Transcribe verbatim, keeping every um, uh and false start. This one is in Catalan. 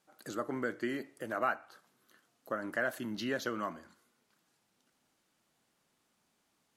Es va convertir en abat quan encara fingia ser un home.